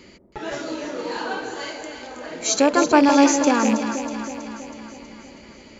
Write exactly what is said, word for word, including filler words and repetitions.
Что там по новостям?